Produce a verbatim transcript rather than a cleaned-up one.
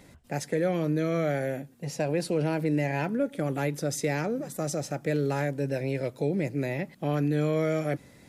Parce que là, on a euh, des services aux gens vulnérables là, qui ont de l'aide sociale. Ça, ça s'appelle l'aide de dernier recours maintenant. On a... Euh,